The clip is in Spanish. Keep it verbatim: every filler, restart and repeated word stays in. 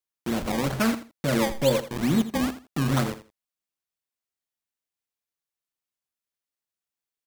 La pareja se alojó en Niza y Gades.